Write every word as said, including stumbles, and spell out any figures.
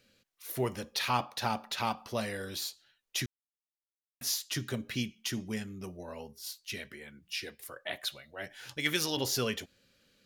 for the top, top, top players to, to compete to win the world's championship for X-Wing, right? Like, it feels a little silly to